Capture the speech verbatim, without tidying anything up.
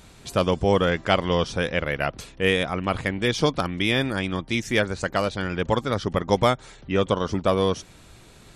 Estado por eh, Carlos eh, Herrera. Eh, al margen de eso, también hay noticias destacadas en el deporte, la Supercopa y otros resultados